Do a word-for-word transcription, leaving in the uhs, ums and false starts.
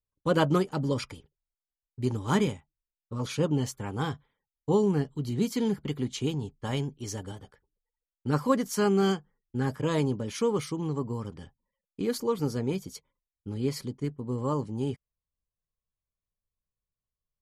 под одной обложкой. Бенуария — волшебная страна, полная удивительных приключений, тайн и загадок. Находится она на окраине большого шумного города. Ее сложно заметить, но если ты побывал в ней